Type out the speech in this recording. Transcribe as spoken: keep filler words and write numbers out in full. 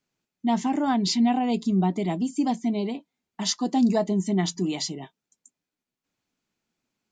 Nafarroan senarrarekin batera bizi bazen ere, askotan joaten zen Asturiasera.